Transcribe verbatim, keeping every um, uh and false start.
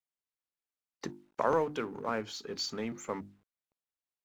The borough derives its name from